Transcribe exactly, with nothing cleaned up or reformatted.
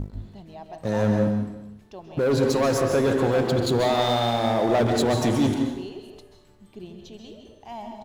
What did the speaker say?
באיזו צורה אסטרטגיה קורית בצורה, אולי בצורה טבעית.